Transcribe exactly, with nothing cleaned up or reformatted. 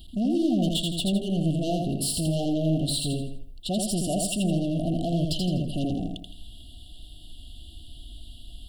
Early in the Tertullian and Vargas story on Lambda Street, just as Esther Miller and Ella Taylor came out.